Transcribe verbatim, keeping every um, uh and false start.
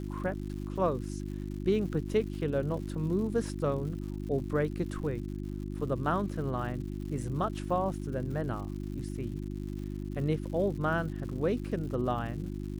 crept close, being particular not to move a stone or break a twig, for the mountain lion is much faster than men are, you see. And if Old Man had wakened the lion,